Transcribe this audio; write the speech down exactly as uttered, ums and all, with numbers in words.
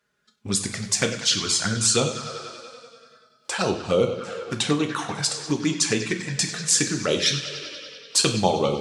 was the contemptuous answer. Tell her that her request will be taken into consideration tomorrow.